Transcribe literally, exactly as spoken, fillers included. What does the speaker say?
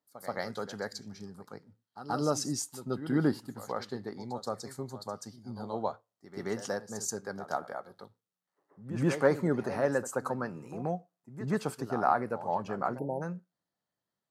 Verein Deutsche Werkzeugmaschinenfabriken. Anlass ist natürlich die bevorstehende E M O zwanzig fünfundzwanzig in Hannover, die Weltleitmesse der Metallbearbeitung. Wir sprechen über die Highlights der kommenden E M O, die wirtschaftliche Lage der Branche im Allgemeinen,